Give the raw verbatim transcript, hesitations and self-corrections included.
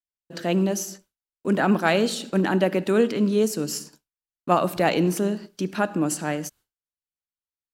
Bedrängnis und am Reich und an der Geduld in Jesus war auf der Insel, die Patmos heißt.